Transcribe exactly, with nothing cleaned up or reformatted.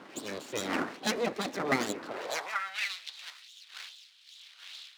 If you put the rain